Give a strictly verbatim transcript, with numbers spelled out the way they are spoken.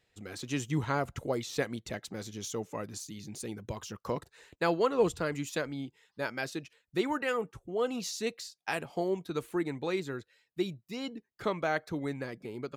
messages. You have twice sent me text messages so far this season saying the Bucs are cooked. Now, one of those times you sent me that message, they were down twenty-six at home to the friggin' Blazers. They did come back to win that game, but the